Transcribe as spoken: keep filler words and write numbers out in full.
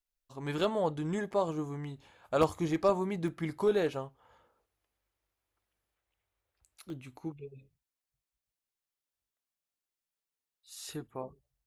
Mais vraiment, de nulle part je vomis. Alors que j'ai pas vomi depuis le collège, hein. Et du coup, ben, je sais pas.